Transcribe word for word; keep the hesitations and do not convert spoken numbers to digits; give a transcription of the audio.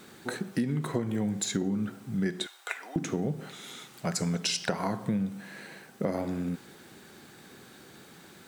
in Konjunktion mit Pluto, also mit starken ähm,